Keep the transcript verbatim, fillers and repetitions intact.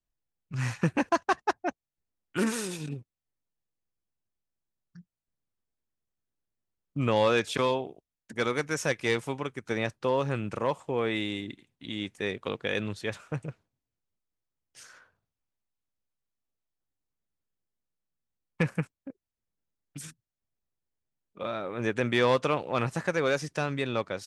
No, de hecho, creo que te saqué fue porque tenías todos en rojo y, y te coloqué a denunciar. Ah, ya te envío otro. Bueno, estas categorías sí estaban bien locas.